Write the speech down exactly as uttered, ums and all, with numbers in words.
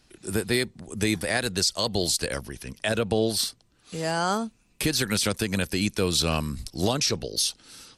they they've added this ubbles to everything. Edibles. Yeah. Kids are going to start thinking if they eat those um, Lunchables,